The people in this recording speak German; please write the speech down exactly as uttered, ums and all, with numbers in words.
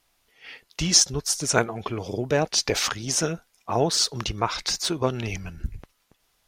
Dies nutzte sein Onkel Robert der Friese aus, um die Macht zu übernehmen.